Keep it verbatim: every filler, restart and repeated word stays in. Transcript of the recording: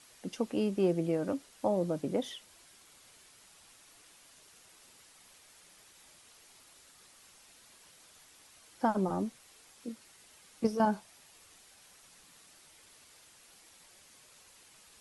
Çok iyi diyebiliyorum. O olabilir. Tamam. Güzel.